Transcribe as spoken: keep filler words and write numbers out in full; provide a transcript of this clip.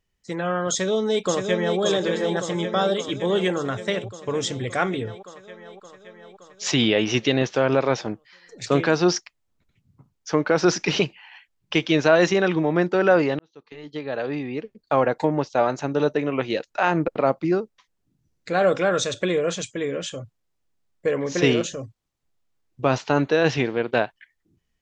Destinaron a no sé dónde y conoció a mi abuela, entonces de ahí nace mi padre y puedo yo no nacer por un simple cambio. Sí, ahí sí tienes toda la razón. Es Son que, casos, son casos que, que quién sabe si en algún momento de la vida nos toque llegar a vivir. Ahora como está avanzando la tecnología tan rápido, claro, claro, o sea, es peligroso, es peligroso, pero muy sí, peligroso. bastante a decir verdad.